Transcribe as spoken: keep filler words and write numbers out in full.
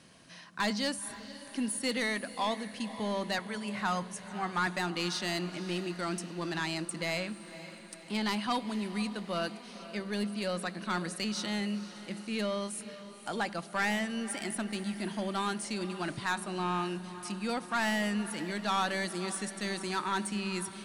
I just considered all the people that really helped form my foundation and made me grow into the woman I am today. And I hope when you read the book, it really feels like a conversation. It feels like a friend and something you can hold on to and you want to pass along to your friends and your daughters and your sisters and your aunties